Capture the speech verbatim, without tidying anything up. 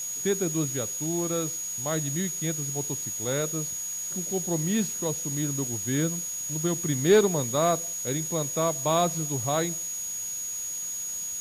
setenta e duas viaturas, mais de mil e quinhentas motocicletas. Um compromisso que eu assumi no meu governo, no meu primeiro mandato, era implantar bases do raio